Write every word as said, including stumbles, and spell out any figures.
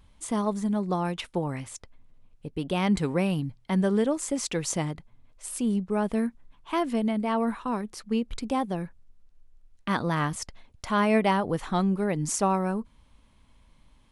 themselves in a large forest. It began to rain, and the little sister said, "See, brother, heaven and our hearts weep together." At last, tired out with hunger and sorrow,